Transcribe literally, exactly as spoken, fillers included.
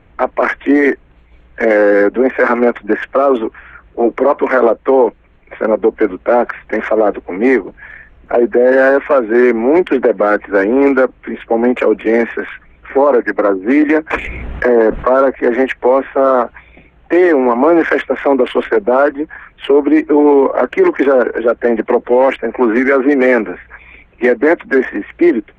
a partir é, do encerramento desse prazo, o próprio relator, o senador Pedro Táxi, tem falado comigo. A ideia é fazer muitos debates ainda, principalmente audiências fora de Brasília, é, para que a gente possa ter uma manifestação da sociedade sobre o, aquilo que já, já tem de proposta, inclusive as emendas. E é dentro desse espírito